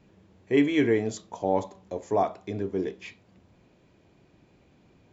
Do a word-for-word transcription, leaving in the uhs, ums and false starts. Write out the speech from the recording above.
Heavy rains caused a flood in the village.